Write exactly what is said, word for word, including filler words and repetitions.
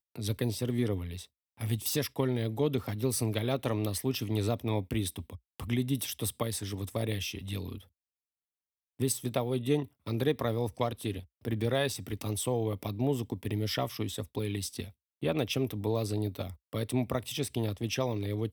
Законсервировались. А ведь все школьные годы ходил с ингалятором на случай внезапного приступа. Поглядите, что спайсы животворящие делают. Весь световой день Андрей провел в квартире, прибираясь и пританцовывая под музыку, перемешавшуюся в плейлисте. Я над чем-то была занята, поэтому практически не отвечала на его